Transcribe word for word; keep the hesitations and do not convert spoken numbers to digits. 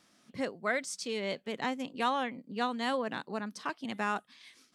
put words to it, but I think y'all are y'all know what I, what I'm talking about.